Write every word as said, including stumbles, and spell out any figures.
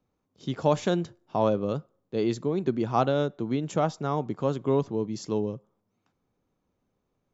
he cautioned however that it's going to be harder to win trust now because growth will be slower